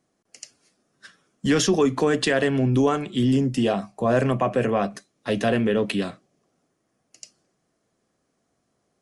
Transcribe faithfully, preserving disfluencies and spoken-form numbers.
Josu Goikoetxearen Munduan ilintia, koaderno paper bat, aitaren berokia.